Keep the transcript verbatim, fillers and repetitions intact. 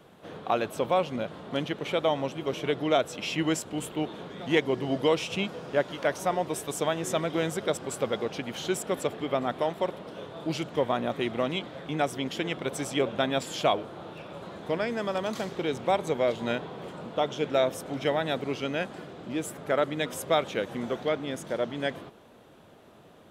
Ale co ważne, będzie posiadał możliwość regulacji siły spustu, jego długości, jak i tak samo dostosowanie samego języka spustowego, czyli wszystko, co wpływa na komfort użytkowania tej broni i na zwiększenie precyzji oddania strzału. Kolejnym elementem, który jest bardzo ważny także dla współdziałania drużyny, jest karabinek wsparcia, jakim dokładnie jest karabinek